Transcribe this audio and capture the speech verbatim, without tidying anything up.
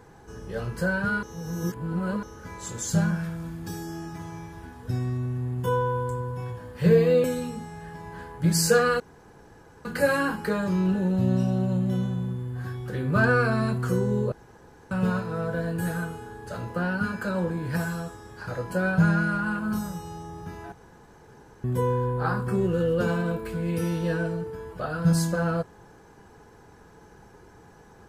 yang tak susah. Hei, bisakah kamu terima aku adanya tanpa kau lihat harta? Aku lelaki yang pas-pas